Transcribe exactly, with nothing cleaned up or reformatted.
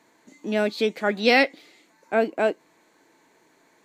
No shade card yet. Uh, uh,